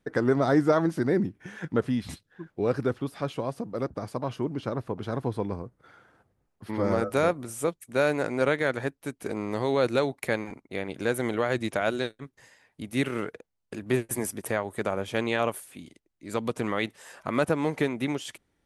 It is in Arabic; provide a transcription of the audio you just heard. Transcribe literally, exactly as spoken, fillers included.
اكلمها عايز اعمل سناني، مفيش. واخده فلوس حشو عصب بقالها بتاع سبع شهور، مش عارف مش عارف اوصل لها. ف ما ده بالظبط، ده ن- نراجع لحتة ان هو لو كان يعني لازم الواحد يتعلم يدير البيزنس بتاعه كده علشان يعرف ي- يظبط المواعيد. عامة ممكن دي مشكلة